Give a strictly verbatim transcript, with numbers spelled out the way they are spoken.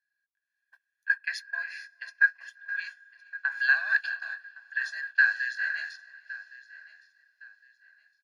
Aquest podi està construït amb lava i tuf. Presenta lesenes